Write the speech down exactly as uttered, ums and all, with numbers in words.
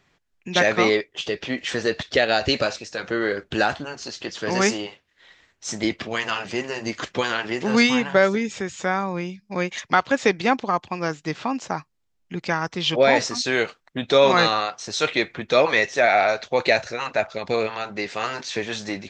D'accord. J'avais, j'étais plus, je faisais plus de karaté parce que c'était un peu euh, plate, là. C'est ce que tu faisais, Oui. c'est, c'est des points dans le vide, là, des coups de poing dans le vide, là, à ce Oui, point-là. bah oui, c'est ça, oui, oui. Mais après, c'est bien pour apprendre à se défendre, ça. Le karaté, je Ouais, pense, c'est hein. sûr. Plus tard Ouais. dans, c'est sûr que plus tard, mais tu sais, à trois quatre ans, t'apprends pas vraiment à te défendre, tu fais juste des, des